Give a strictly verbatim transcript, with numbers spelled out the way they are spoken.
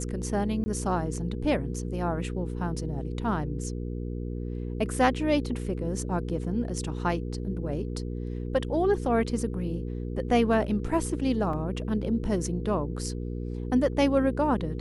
concerning the size and appearance of the Irish wolfhounds in early times. Exaggerated figures are given as to height and weight, but all authorities agree that they were impressively large and imposing dogs, and that they were regarded